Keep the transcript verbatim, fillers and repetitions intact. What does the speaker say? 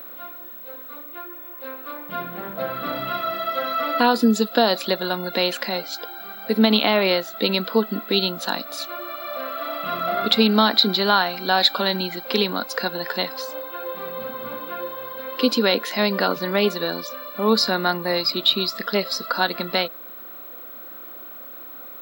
Thousands of birds live along the bay's coast, with many areas being important breeding sites. Between March and July, large colonies of guillemots cover the cliffs. Kittiwakes, herring gulls and razorbills are also among those who choose the cliffs of Cardigan Bay.